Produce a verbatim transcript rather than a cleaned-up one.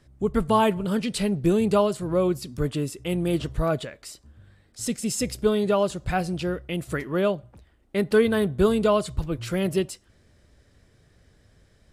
would provide one hundred ten billion dollars for roads, bridges, and major projects, sixty-six billion dollars for passenger and freight rail, and thirty-nine billion dollars for public transit.